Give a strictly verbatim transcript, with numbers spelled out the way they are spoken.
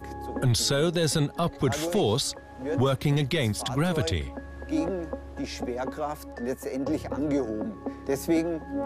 And so there's an upward force working against gravity.